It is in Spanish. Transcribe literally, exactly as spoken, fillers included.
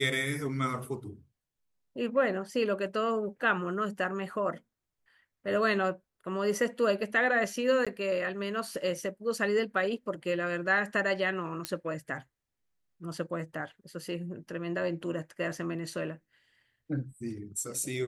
quieres un mejor futuro. Y bueno, sí, lo que todos buscamos, ¿no? Estar mejor. Pero bueno, como dices tú, hay que estar agradecido de que al menos eh, se pudo salir del país, porque la verdad estar allá no, no se puede estar. No se puede estar. Eso sí, es una tremenda aventura quedarse en Venezuela. Sí, eso sí,